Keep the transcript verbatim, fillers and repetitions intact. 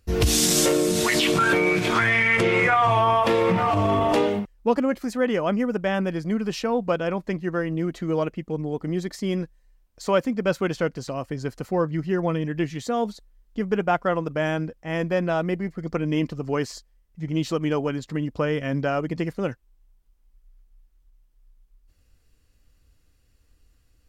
Witchman's Radio. Welcome to Witch Police Radio. I'm here with a band that is new to the show, but I don't think you're very new to a lot of people in the local music scene. So I think the best way to start this off is if the four of you here want to introduce yourselves, give a bit of background on the band, and then uh, maybe if we can put a name to the voice, if you can each let me know what instrument you play, and uh, we can take it from there.